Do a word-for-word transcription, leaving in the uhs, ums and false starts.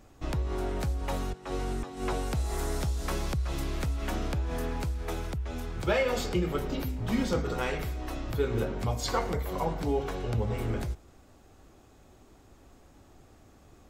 Wij als innovatief duurzaam bedrijf vinden maatschappelijk verantwoord ondernemen.